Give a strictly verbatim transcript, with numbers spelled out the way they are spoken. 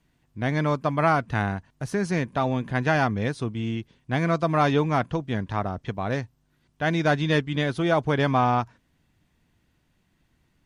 နိုင်ငံတော်သမ္မတထံအဆင့်ဆင့်တာဝန်ခံကြရမယ်ဆိုပြီးနိုင်ငံတော်သမ္မတရုံးကထုတ်ပြန်ထားတာဖြစ်ပါတယ်။တိုင်းဒေသကြီးနဲ့ပြည်နယ်အစိုးရအဖွဲ့ထဲမှာ